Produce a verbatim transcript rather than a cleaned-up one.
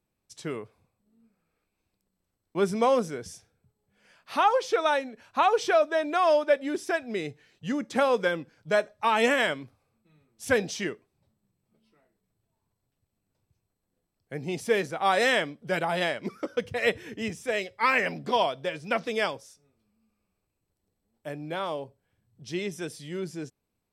to was Moses. How shall I, how shall they know that you sent me? You tell them that I am sent you. And he says, I am that I am. Okay? He's saying, I am God. There's nothing else. And now Jesus uses